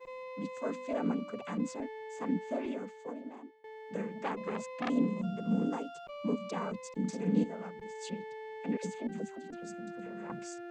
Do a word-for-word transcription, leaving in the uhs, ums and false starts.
Before Pheromone could answer, some thirty or forty men, their daggers gleaming in the moonlight, moved out into the middle of the street and received the fugitives into their ranks.